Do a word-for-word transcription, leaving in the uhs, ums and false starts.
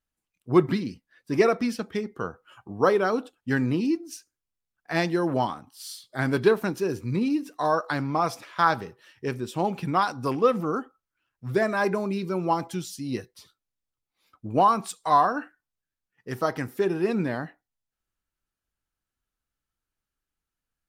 would be to get a piece of paper, write out your needs and your wants. And the difference is needs are, I must have it. If this home cannot deliver, then I don't even want to see it. Wants are, if I can fit it in there,